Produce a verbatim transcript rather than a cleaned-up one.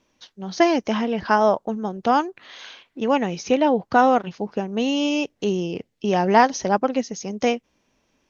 no sé, te has alejado un montón y bueno, y si él ha buscado refugio en mí y, y hablar, será porque se siente